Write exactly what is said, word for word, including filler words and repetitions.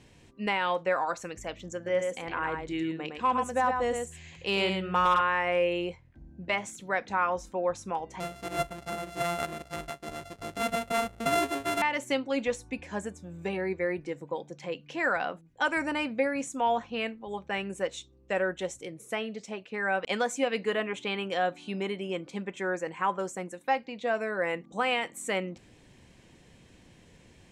Now, there are some exceptions of this, and I do make comments about this in my best reptiles for small tank. That is simply just because it's very, very difficult to take care of, other than a very small handful of things that sh that are just insane to take care of. Unless you have a good understanding of humidity and temperatures and how those things affect each other and plants and